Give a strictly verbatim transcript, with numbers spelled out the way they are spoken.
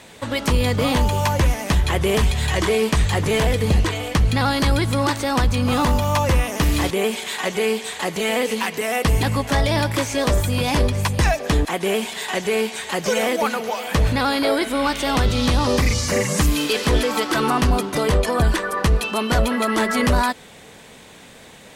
Ade, ade, ade, ade. Now I know if you want to want to know. Ade, ade, ade, ade. Nakupa leo kesho usiende. Ade, ade, ade. Now I know if you want to want to know. Ipulize kama moto ipoe. Bomba bomba majima.